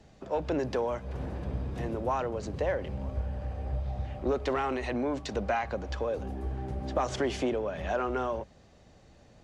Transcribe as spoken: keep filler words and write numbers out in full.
Opened the door, and the water wasn't there anymore. We looked around, and it had moved to the back of the toilet. It's about three feet away. I don't know.